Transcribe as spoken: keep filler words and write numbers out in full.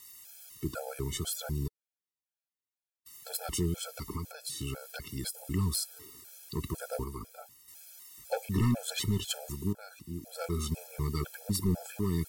Pytała ją siostra Nina. To znaczy, że tak ma być, że taki jest mój los, odpowiadał Orwanda. O wygraniu ze śmiercią w górach i uzależnieniu od alpinizmu mówiła jak